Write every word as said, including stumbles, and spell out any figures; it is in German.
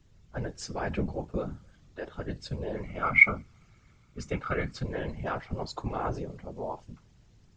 Eine zweite Gruppe der traditionellen Herrscher ist den traditionellen Herrschern aus Kumasi unterworfen.